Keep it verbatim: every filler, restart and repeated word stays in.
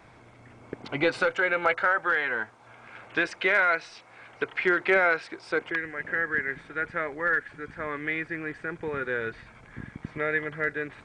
It gets sucked right in my carburetor. This gas, the pure gas, gets sucked right in my carburetor. So that's how it works. That's how amazingly simple it is. It's not even hard to